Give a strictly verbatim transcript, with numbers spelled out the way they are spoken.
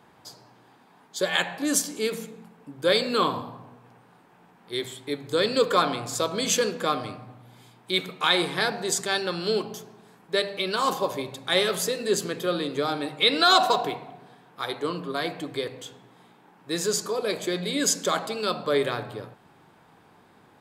So at least if Daino, if, if Daino coming, submission coming, if I have this kind of mood, then enough of it. I have seen this material enjoyment, enough of it. I don't like to get. This is called actually starting of Vairagya.